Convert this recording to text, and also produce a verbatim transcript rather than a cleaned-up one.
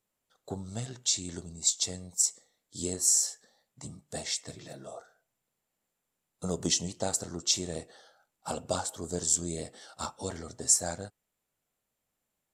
cum melcii luminiscenți ies din peșterile lor. În obișnuita strălucire albastru verzuie a orelor de seară,